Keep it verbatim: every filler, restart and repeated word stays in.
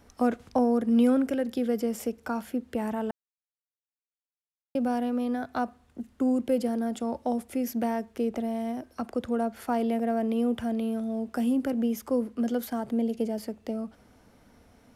और और neon colour की वजह से काफ़ी प्यारा लगा। के बारे में ना आप टूर पे जाना चाहो, ऑफिस बैग की तरह है, आपको थोड़ा फाइलें अगर नहीं उठानी हो, कहीं पर भी इसको मतलब साथ में लेके जा सकते हो।